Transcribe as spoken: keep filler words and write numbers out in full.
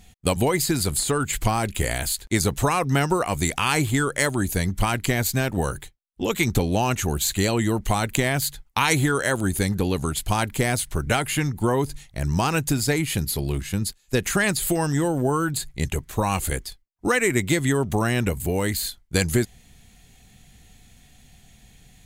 The Voices of Search podcast is a proud member of the I Hear Everything podcast network. Looking to launch or scale your podcast? I Hear Everything delivers podcast production, growth, and monetization solutions that transform your words into profit. Ready to give your brand a voice? Then visit